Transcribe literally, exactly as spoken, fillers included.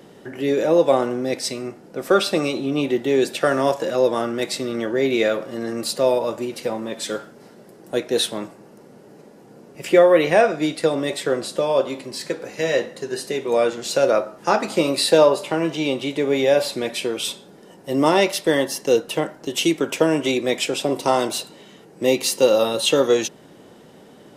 To do Elevon mixing, the first thing that you need to do is turn off the Elevon mixing in your radio and install a V TAIL mixer like this one. If you already have a V TAIL mixer installed, you can skip ahead to the stabilizer setup. Hobby King sells Turnigy and G W S mixers. In my experience, the, the cheaper Turnigy mixer sometimes makes the uh, servos